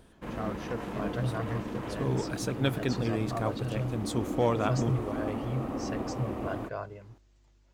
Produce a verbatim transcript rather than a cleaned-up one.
So a significantly raised calprotectin, so for that motorway. six North Land Guardian.